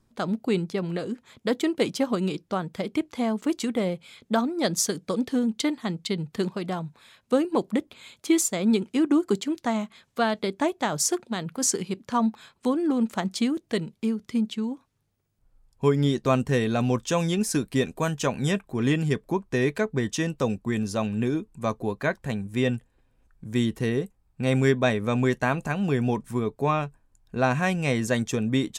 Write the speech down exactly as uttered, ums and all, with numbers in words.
Thẩm quyền dòng nữ đã chuẩn bị cho hội nghị toàn thể tiếp theo với chủ đề đón nhận sự tổn thương trên hành trình Thượng Hội đồng, với mục đích chia sẻ những yếu đuối của chúng ta và để tái tạo sức mạnh của sự hiệp thông vốn luôn phản chiếu tình yêu Thiên Chúa. Hội nghị toàn thể là một trong những sự kiện quan trọng nhất của Liên hiệp Quốc tế các bề trên tổng quyền dòng nữ và của các thành viên. Vì thế, ngày mười bảy và mười tám tháng mười một vừa qua là hai ngày dành chuẩn bị cho